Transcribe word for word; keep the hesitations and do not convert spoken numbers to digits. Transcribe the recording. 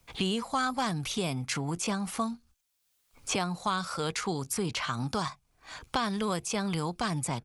梨花万片逐江风。江花何处最长断？半落江流半在